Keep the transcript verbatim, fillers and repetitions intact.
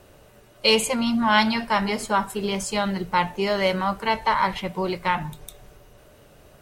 Ese mismo año cambió su afiliación del Partido Demócrata al Republicano.